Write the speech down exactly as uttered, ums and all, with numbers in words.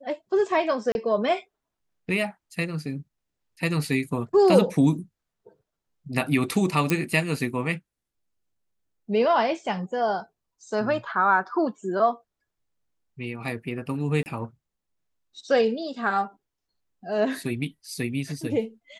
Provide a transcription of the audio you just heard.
哎，不是猜一种水果咩？对呀、猜一种水，猜一种水果，但是兔葡那有兔桃这个这样的水果没？没有，我在想着谁会嗯，逃啊？兔子哦，没有，还有别的动物会逃。水蜜桃，呃，水蜜，水蜜是谁？